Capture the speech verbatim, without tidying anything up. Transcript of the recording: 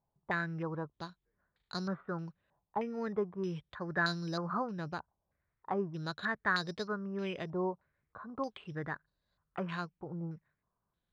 ꯇꯥꯡ ꯌꯧꯔꯛꯄ ꯑꯃꯁꯨꯡ ꯑꯩꯉꯣꯟꯗꯒꯤ ꯊꯧꯗꯥꯡ ꯂꯧꯍꯧꯅꯕ ꯑꯩꯒꯤ ꯃꯈꯥ ꯇꯥꯒꯗꯕ ꯃꯤꯑꯣꯏ ꯑꯗꯨ ꯈꯪꯗꯣꯛꯈꯤꯕꯗ ꯑꯩꯍꯥꯛ ꯄꯨꯛꯅꯤꯡ